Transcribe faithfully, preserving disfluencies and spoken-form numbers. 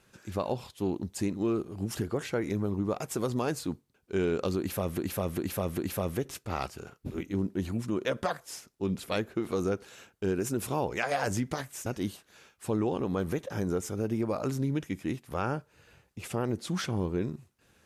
ich war auch so um zehn Uhr, ruft der Gottschalk irgendwann rüber, Atze, was meinst du? Äh, also ich war, ich war, ich war, ich war Wettpate. Und ich rufe nur, er packt's. Und Schweighöfer sagt, äh, das ist eine Frau. Ja, ja, sie packt's. Hatte ich verloren und mein Wetteinsatz, das hatte ich aber alles nicht mitgekriegt, war, ich fahre eine Zuschauerin,